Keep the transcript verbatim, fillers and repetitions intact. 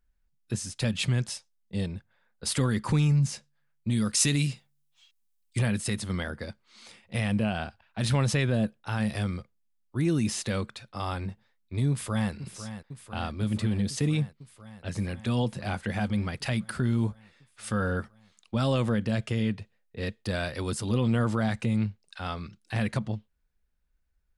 This is Ted Schmitz in Astoria, Queens, New York City, United States of America. And uh, I just want to say that I am really stoked on new friends, friend, friend, uh, moving friend, to a new city friend, friend, as an adult after having my tight crew for well over a decade. It uh, it was a little nerve-wracking. Um, I had a couple